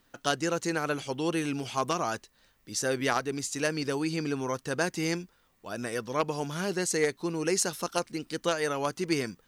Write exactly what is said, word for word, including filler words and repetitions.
قادرة على الحضور للمحاضرات بسبب عدم استلام ذويهم لمرتباتهم، وأن إضرابهم هذا سيكون ليس فقط لانقطاع رواتبهم